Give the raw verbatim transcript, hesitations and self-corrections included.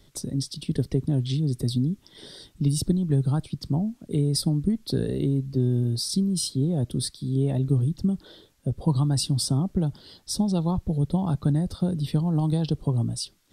Institute of Technology aux États-Unis. Il est disponible gratuitement et son but est de s'initier à tout ce qui est algorithme, programmation simple, sans avoir pour autant à connaître différents langages de programmation.